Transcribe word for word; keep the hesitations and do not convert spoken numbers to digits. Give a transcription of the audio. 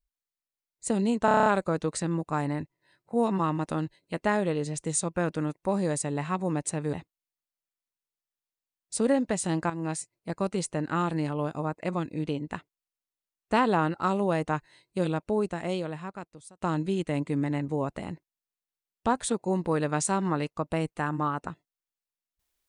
Se on niin tarkoituksenmukainen, huomaamaton ja täydellisesti sopeutunut pohjoiselle havumetsävyölle. Sudenpesän kangas ja Kotisten aarnialue ovat Evon ydintä. Täällä on alueita, joilla puita ei ole hakattu sata viisikymmentä vuoteen. Paksu kumpuileva sammalikko peittää maata.